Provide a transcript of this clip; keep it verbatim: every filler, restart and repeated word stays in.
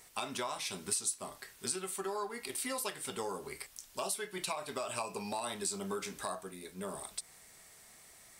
I'm Josh and this is Thunk. Is it a Fedora week? It feels like a Fedora week. Last week we talked about how the mind is an emergent property of neurons.